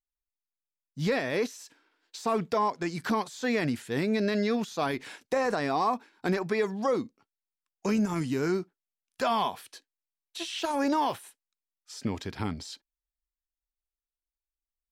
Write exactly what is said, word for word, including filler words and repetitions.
Yes, so dark that you can't see anything, and then you'll say, there they are, and it'll be a root. We know you. Daft. Just showing off, snorted Hans.